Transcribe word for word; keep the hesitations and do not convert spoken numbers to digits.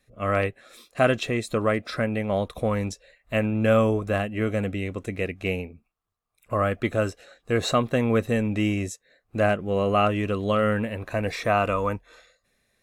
all right? How to chase the right trending altcoins and know that you're going to be able to get a gain, all right? Because there's something within these that will allow you to learn and kind of shadow. And